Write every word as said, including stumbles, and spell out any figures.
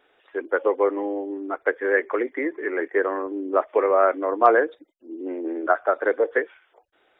Se empezó con una especie de colitis y le hicieron las pruebas normales hasta tres veces